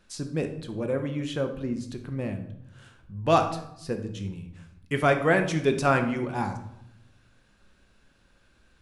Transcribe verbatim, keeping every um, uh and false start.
submit to whatever you shall please to command. But, said the genie, if I grant you the time you ask,